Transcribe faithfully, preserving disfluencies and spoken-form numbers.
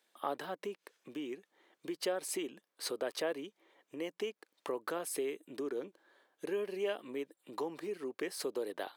ᱟᱫᱷᱟᱛᱢᱤᱠ ᱵᱤᱨ, ᱵᱤᱪᱟᱨᱥᱤᱞ, ᱥᱚᱫᱟᱪᱟᱨᱤ, ᱱᱮᱛᱤᱠ, ᱯᱨᱚᱜᱽᱜᱟ ᱥᱮ ᱫᱩᱨᱟᱹᱝ ᱨᱟᱹᱲ ᱨᱮᱭᱟᱜ ᱢᱤᱫ ᱜᱚᱢᱵᱷᱤᱨ ᱨᱩᱯᱮ ᱥᱚᱫᱚᱨ ᱮᱫᱟ ᱾